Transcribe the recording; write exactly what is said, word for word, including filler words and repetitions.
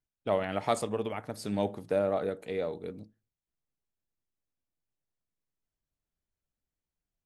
لو يعني لو حصل برضو معاك نفس الموقف ده، رأيك ايه او كده؟